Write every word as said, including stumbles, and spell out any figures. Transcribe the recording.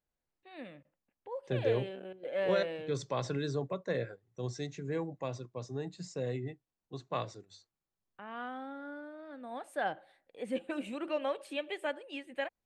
Hum, por quê? entendeu? Ué, porque É, os pássaros eles vão para a terra. Então, se a gente vê um pássaro passando, a gente segue os pássaros. Ah, nossa, eu juro que eu não tinha pensado nisso.